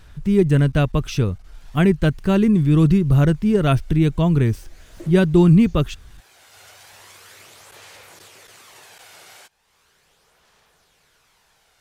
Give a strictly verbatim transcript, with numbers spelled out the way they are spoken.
भारतीय जनता पक्ष आणि तत्कालीन विरोधी भारतीय राष्ट्रीय काँग्रेस या दोन्ही पक्ष